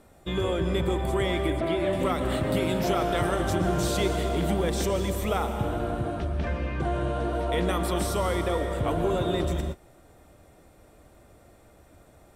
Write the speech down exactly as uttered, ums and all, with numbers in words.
Little nigga Craig is getting rocked, getting dropped. I heard your new shit and you had surely flopped. And I'm so sorry though, I wouldn't let you